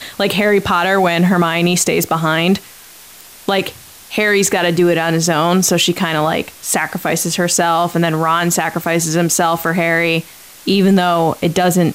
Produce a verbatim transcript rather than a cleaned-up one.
Like Harry Potter, when Hermione stays behind, like Harry's got to do it on his own. So she kind of like sacrifices herself, and then Ron sacrifices himself for Harry, even though it doesn't